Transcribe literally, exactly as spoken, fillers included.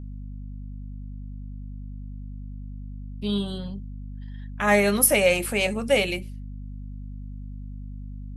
Sim. Ah, eu não sei, aí foi erro dele.